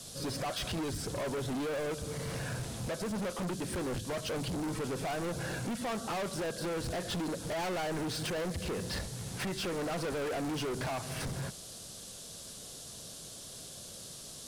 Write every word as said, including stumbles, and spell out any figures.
The starch key is almost a year old. But this is not completely finished. Watch on Key Move was the final. We found out that there is actually an airline restraint kit featuring another very unusual cuff.